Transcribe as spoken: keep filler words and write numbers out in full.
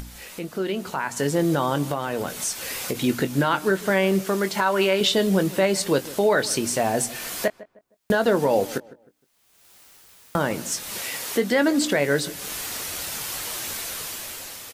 including classes in nonviolence. If you could not refrain from retaliation when faced with force, he says, that's another role for minds. The demonstrators